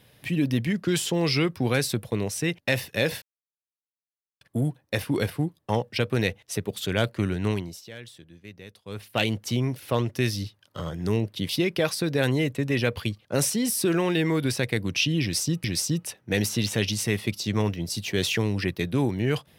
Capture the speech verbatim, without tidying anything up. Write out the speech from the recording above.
puis le début que son jeu pourrait se prononcer F F ou F U F U en japonais. C'est pour cela que le nom initial se devait d'être Fighting Fantasy, un nom qui fiait car ce dernier était déjà pris. Ainsi, selon les mots de Sakaguchi, je cite, je cite, « Même s'il s'agissait effectivement d'une situation où j'étais dos au mur,